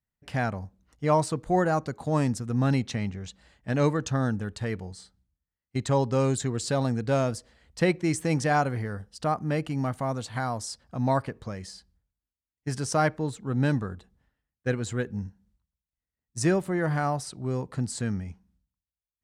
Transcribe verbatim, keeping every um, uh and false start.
cattle. He also poured out the coins of the money changers and overturned their tables. He told those who were selling the doves, "Take these things out of here. Stop making my Father's house a marketplace." His disciples remembered that it was written, "Zeal for your house will consume me."